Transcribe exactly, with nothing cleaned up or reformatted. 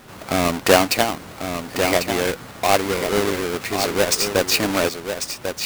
um, downtown. Um, downtown. The audio earlier of his arrest. That's him. Arrest. That's